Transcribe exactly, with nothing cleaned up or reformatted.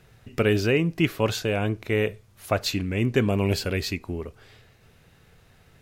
presenti, forse anche facilmente, ma non ne sarei sicuro.